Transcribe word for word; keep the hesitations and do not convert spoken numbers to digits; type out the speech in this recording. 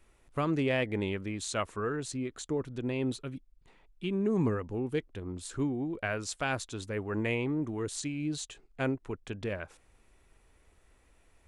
From the agony of these sufferers he extorted the names of innumerable victims, who, as fast as they were named, were seized and put to death.